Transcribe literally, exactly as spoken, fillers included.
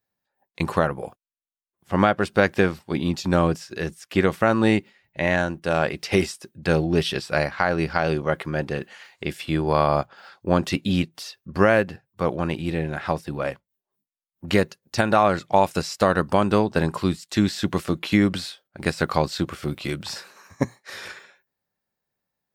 incredible. From my perspective, what you need to know, it's it's keto friendly and uh, it tastes delicious. I highly, highly recommend it if you uh, want to eat bread, but want to eat it in a healthy way. Get ten dollars off the starter bundle that includes two superfood cubes. I guess they're called superfood cubes.